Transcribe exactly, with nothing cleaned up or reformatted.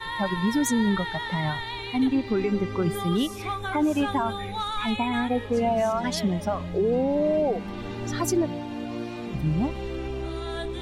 덕 미소 짓는 것 같아요. 한디 볼륨 듣고 있으니 하늘이 더 달달해 보여요 하시면서 오 사진을 거든요.